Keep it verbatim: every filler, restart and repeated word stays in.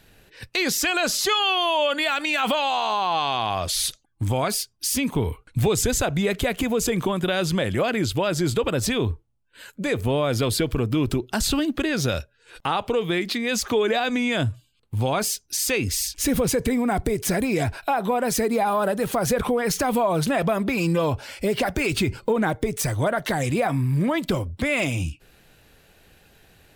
E selecione a minha voz. Voz cinco. Você sabia que aqui você encontra as melhores vozes do Brasil? Dê voz ao seu produto, à sua empresa. Aproveite e escolha a minha. Voz seis. Se você tem uma pizzaria, agora seria a hora de fazer com esta voz, né, bambino? E capite, uma pizza agora cairia muito bem.